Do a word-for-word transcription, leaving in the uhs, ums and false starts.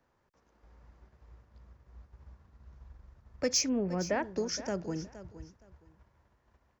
почему вода тушит огонь